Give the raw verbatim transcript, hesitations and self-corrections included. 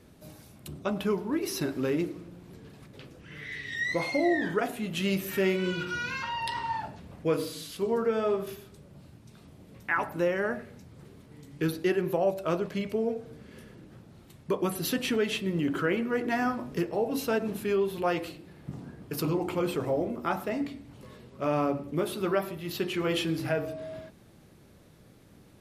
Until recently, the whole refugee thing was sort of out there. It involved other people. But with the situation in Ukraine right now, it all of a sudden feels like it's a little closer home, I think. Uh, most of the refugee situations have